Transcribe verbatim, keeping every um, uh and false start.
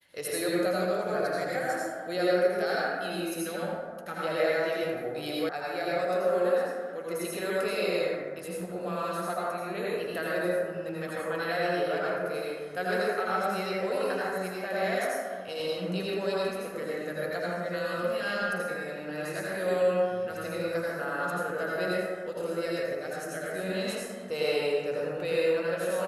Estoy optando por las becas, voy a ver qué tal y si no, cambiaré al tiempo y voy a día cuatro horas porque sí creo que es un poco más factible y tal vez de mejor manera de llevar, porque tal vez hagas diez hoy, hagas diez tareas en un tiempo X porque el internet ha funcionado genial, no has tenido ninguna distracción, no has tenido que hacer nada más, pero tal vez otro día que tengas distracciones te interrumpe una persona